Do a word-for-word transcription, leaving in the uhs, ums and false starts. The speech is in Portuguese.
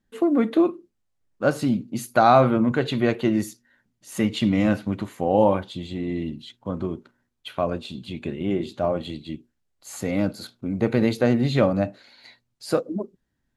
Fui muito, assim, estável, nunca tive aqueles sentimentos muito fortes de, de quando te fala de, de igreja e tal, de, de centros, independente da religião, né? Só-